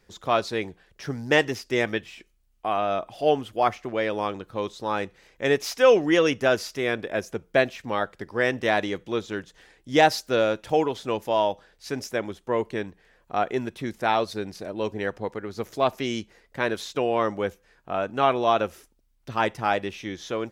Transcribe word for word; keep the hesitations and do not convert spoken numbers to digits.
was causing tremendous damage, uh, homes washed away along the coastline, and it still really does stand as the benchmark, the granddaddy of blizzards. Yes, the total snowfall since then was broken uh, in the two thousands at Logan Airport, but it was a fluffy kind of storm with uh, not a lot of high tide issues. So in